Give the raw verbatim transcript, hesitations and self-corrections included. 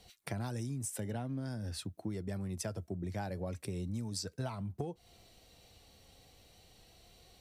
canale Instagram su cui abbiamo iniziato a pubblicare qualche news lampo.